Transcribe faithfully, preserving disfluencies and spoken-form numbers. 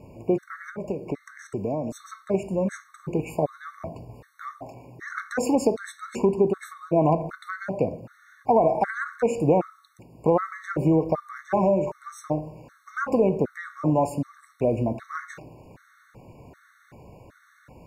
Porque eu estou estudando, eu estou estudando o que eu estou te falando. Se você escuta o que eu estou estudando, anota o tempo. Agora, a que eu estou estudando, provavelmente viu a arranjo, tanto da importância do nosso projeto de matemática.